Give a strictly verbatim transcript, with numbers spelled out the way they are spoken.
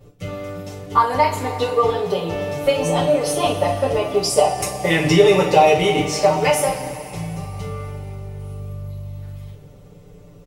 On the next McDougal M D, things under your sink that could make you sick. And dealing with diabetes. Don't miss it.